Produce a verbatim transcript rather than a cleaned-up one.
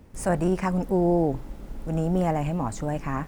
สวัสดีค่ะคุณอูวันนี้มีอะไรให้หมอช่วยคะ